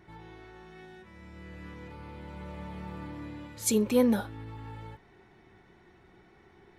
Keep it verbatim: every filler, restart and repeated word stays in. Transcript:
sintiendo